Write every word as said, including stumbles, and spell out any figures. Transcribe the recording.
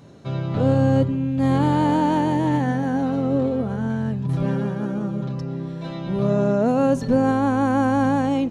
But now I'm found, was blind.